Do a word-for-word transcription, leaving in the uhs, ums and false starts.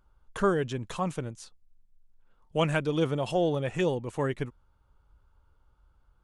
courage and confidence. One had to live in a hole in a hill before he could